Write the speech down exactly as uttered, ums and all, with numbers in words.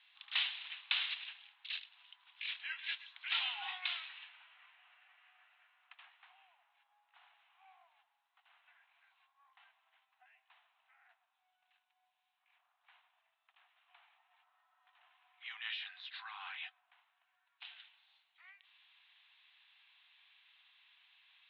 Munitions dry.